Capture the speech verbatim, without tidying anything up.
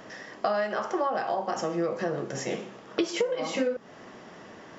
uh and after a while like all parts of Europe kind of look the same. It's true it's true